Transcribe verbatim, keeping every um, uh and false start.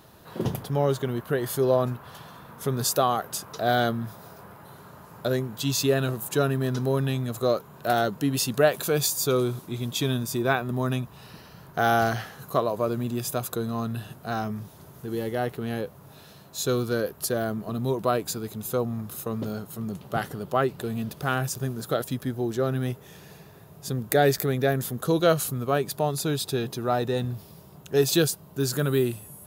tomorrow's going to be pretty full on from the start. Um, I think G C N are joining me in the morning. I've got uh, B B C Breakfast, so you can tune in and see that in the morning. Uh, quite a lot of other media stuff going on. Um, there'll be a guy coming out so that um, on a motorbike, so they can film from the from the back of the bike going into Paris. I think there's quite a few people joining me. Some guys coming down from Koga, from the bike sponsors, to to ride in. It's just there's going to be